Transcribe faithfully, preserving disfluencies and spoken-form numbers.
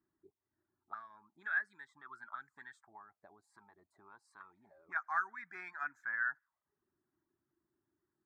Um, you know, as you mentioned, it was an unfinished work that was submitted to us, so, you know. Yeah, are we being unfair?